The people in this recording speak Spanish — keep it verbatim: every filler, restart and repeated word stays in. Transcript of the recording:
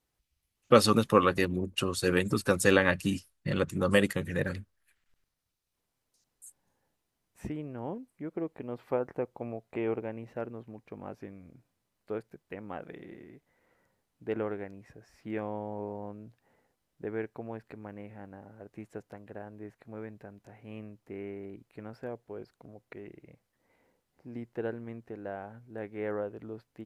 Razones por las que muchos eventos cancelan aquí en Latinoamérica en general. Sí, ¿no? Yo creo que nos falta como que organizarnos mucho más en todo este tema de, de la organización, de ver cómo es que manejan a artistas tan grandes, que mueven tanta gente, y que no sea pues como que literalmente la, la guerra de los